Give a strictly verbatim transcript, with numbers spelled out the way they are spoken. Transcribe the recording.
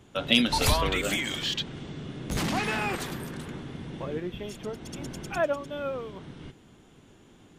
Uh, aim assist over there. Defused. I'm out! Why did he change towards me? I don't know!